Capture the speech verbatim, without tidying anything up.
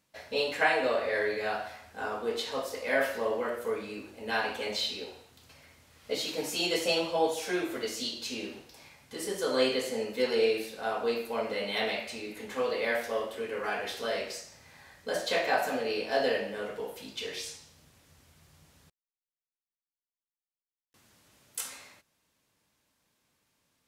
main triangle area, uh, which helps the airflow work for you and not against you. As you can see, the same holds true for the seat too. This is the latest in Villiers uh, waveform dynamic to control the airflow through the rider's legs. Let's check out some of the other notable features.